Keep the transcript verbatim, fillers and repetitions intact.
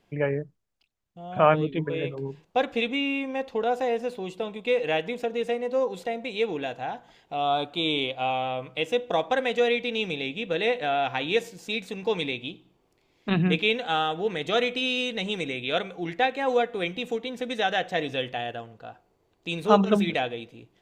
मिल गया ये, हाँ भाई सहानुभूति वो मिल गई एक। लोगों को। पर फिर भी मैं थोड़ा सा ऐसे सोचता हूँ क्योंकि राजदीप सरदेसाई ने तो उस टाइम पे ये बोला था अ, कि अ, ऐसे प्रॉपर मेजोरिटी नहीं मिलेगी, भले हाईएस्ट सीट्स उनको मिलेगी, हम्म। लेकिन अ, वो मेजोरिटी नहीं मिलेगी। और उल्टा क्या हुआ, ट्वेंटी फोर्टीन से भी ज़्यादा अच्छा रिजल्ट आया था उनका, तीन सौ हाँ ऊपर मतलब, सीट आ गई थी।